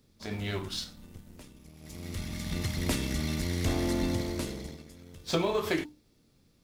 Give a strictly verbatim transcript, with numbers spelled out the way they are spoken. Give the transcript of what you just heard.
the news. Some other things